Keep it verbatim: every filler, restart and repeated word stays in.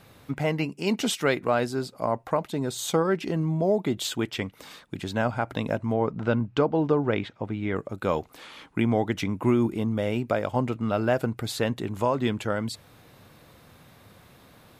Impending interest rate rises are prompting a surge in mortgage switching, which is now happening at more than double the rate of a year ago. Remortgaging grew in May by one hundred eleven percent in volume terms.